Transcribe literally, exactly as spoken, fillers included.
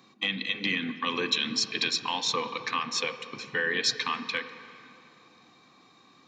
In Indian religions, it is also a concept with various contexts.